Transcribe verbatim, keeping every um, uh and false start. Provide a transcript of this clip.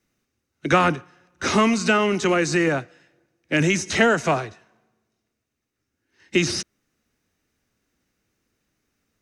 God comes down to Isaiah, and he's terrified. He's